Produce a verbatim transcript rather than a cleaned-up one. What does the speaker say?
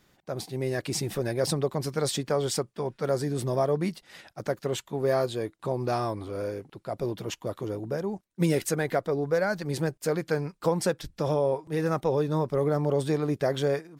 Tam s nimi je nejaký symfoniak. Ja som dokonca teraz čítal, že sa to teraz idú znova robiť a tak trošku viac, že calm down, že tú kapelu trošku akože uberú. My nechceme kapelu uberať, my sme celý ten koncept toho jeden a pol hodinového programu rozdelili tak, že